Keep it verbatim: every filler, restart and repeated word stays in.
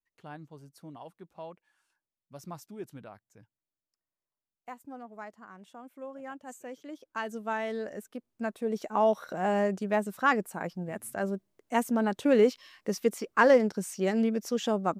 kleinen Position aufgebaut. Was machst du jetzt mit der Aktie? Erstmal noch weiter anschauen, Florian, tatsächlich. Also weil es gibt natürlich auch äh, diverse Fragezeichen jetzt. Also erstmal natürlich, das wird Sie alle interessieren, liebe Zuschauer,